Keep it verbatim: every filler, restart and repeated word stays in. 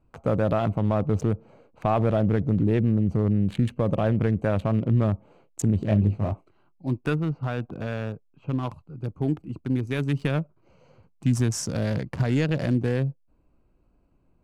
der da einfach mal ein bisschen Farbe reinbringt und Leben in so einen Skisport reinbringt, der schon immer ziemlich ähnlich war. Und das ist halt äh, schon auch der Punkt. Ich bin mir sehr sicher, dieses äh, Karriereende